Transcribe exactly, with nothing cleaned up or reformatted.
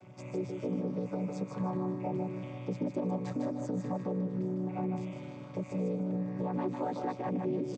die Bewegung zusammenbringen, dich mit der Natur zu verbinden. Und deswegen, ja, mein Vorschlag an dich.